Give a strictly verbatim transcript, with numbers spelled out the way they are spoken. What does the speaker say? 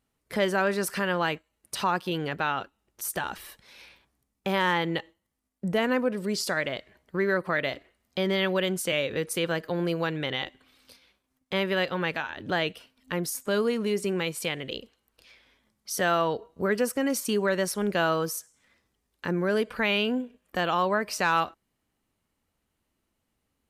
because I was just kind of like talking about stuff. And then I would restart it, re-record it, and then it wouldn't save. It would save like only one minute. And I'd be like, oh my God, like I'm slowly losing my sanity. So we're just going to see where this one goes. I'm really praying that all works out.